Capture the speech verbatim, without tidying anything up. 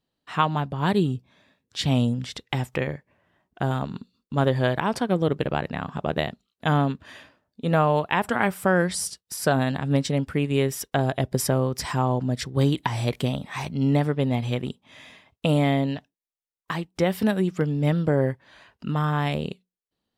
how my body changed after um, motherhood. I'll talk a little bit about it now. How about that? Um, you know, after our first son, I've mentioned in previous uh, episodes how much weight I had gained. I had never been that heavy. And I definitely remember my